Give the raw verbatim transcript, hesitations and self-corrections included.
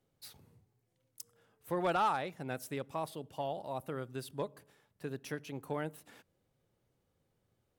For what I, and that's the Apostle Paul, author of this book, to the church in Corinth,